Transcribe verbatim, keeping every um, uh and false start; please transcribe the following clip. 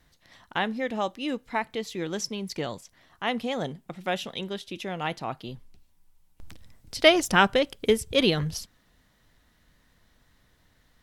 I'm here to help you practice your listening skills. I'm Kaylin, a professional English teacher on italki. Today's topic is idioms.